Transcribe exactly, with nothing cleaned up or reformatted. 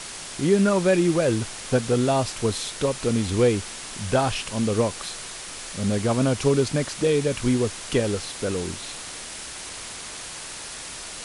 You know very well that the last was stopped on his way, dashed on the rocks, and the governor told us next day that we were careless fellows.